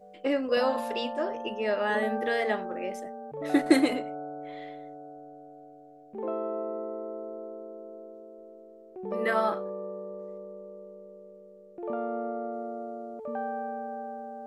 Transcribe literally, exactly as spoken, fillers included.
Es un huevo frito y que va dentro de la hamburguesa. No,